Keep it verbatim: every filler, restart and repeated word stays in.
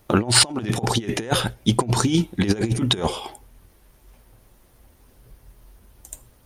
l'ensemble des propriétaires, y compris les agriculteurs.